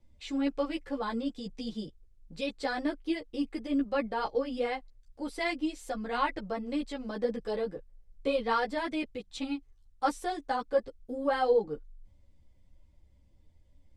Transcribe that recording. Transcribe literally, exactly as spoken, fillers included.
पिच्छुएं भविक्खवाणी कीती ही जे चाणक्य इक दिन बड्डा होइयै कुसै गी सम्राट बनने च मदद करग ते राजा दे पिच्छें असल ताकत उऐ होग।